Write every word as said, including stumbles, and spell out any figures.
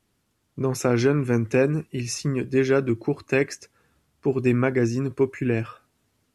Dans sa jeune vingtaine, il signe déjà de courts textes pour des magazines populaires.